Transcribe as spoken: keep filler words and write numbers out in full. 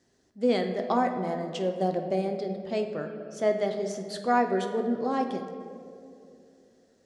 Then the art manager of that abandoned paper said that his subscribers wouldn't like it.